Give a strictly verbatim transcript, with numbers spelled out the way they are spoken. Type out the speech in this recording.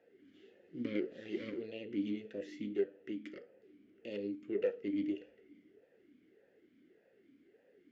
but I am only beginning to see the peak in productivity.